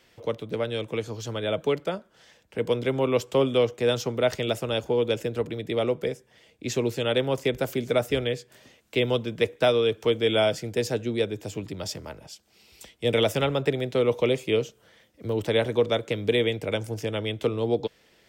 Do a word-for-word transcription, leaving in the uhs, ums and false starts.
Cuartos de baño del Colegio José María Lapuerta. Repondremos los toldos que dan sombraje en la zona de juegos del Centro Primitiva López y solucionaremos ciertas filtraciones que hemos detectado después de las intensas lluvias de estas últimas semanas. Y en relación al mantenimiento de los colegios, me gustaría recordar que en breve entrará en funcionamiento el nuevo